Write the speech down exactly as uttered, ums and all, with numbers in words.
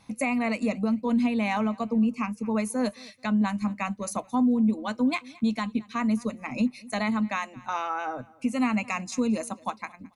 แจ้งรายละเอียดเบื้องต้นให้แล้วแล้วก็ตรงนี้ทางซูเปอร์ไวเซอร์กำลังทำการตรวจสอบข้อมูลอยู่ว่าตรงเนี้ยมีการผิดพลาดในส่วนไหนจะได้ทำการเอ่อพิจารณาในการช่วยเหลือซัปพอร์ตทาง